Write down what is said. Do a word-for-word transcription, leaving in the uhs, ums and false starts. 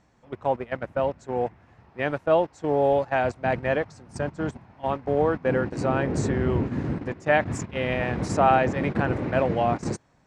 what we call the M F L tool. The M F L tool has magnetics and sensors on board that are designed to detect and size any kind of metal loss.